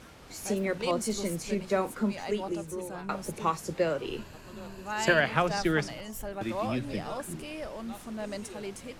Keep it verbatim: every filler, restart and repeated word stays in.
senior politicians who don't completely rule out the possibility. Sarah, how serious do you think?